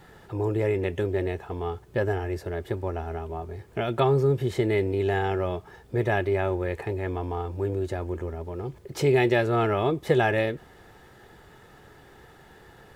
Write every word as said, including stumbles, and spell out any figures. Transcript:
အမောင်တရားတွေနဲ့တုံ့ပြန်တဲ့အခါမှာပြဿနာတွေဆိုတာဖြစ်ပေါ်လာတာပါပဲအဲ့တော့အကောင်းဆုံးဖြစ်ရှင်တဲ့နီလန်ကတော့မေတ္တာတရားကိုပဲခိုင်ခိုင်မာမာမွေးမြူကြဖို့လိုတာပေါ့နော်အခြေခံကြဆုံးကတော့ဖြစ်လာတဲ့